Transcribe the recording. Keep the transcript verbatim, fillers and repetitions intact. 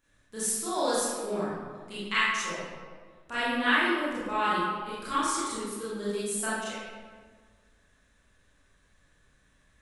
The soul is form, the actual. By uniting with the body, it constitutes the living subject.